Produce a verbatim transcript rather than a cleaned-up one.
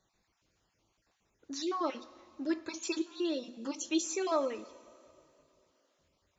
Джой, будь посильней, будь веселой.